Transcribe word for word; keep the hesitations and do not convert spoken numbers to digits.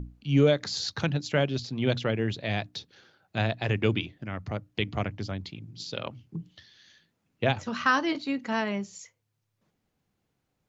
U X content strategists and U X writers at uh, at Adobe in our pro big product design team. So, yeah. So how did you guys